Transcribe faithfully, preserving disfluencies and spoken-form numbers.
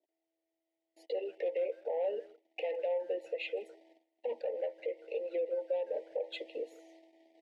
Still today, all candomblé sessions are conducted in Yoruban or Portuguese.